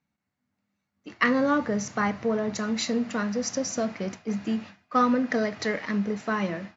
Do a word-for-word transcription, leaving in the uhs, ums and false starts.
The analogous bipolar junction transistor circuit is the common collector amplifier.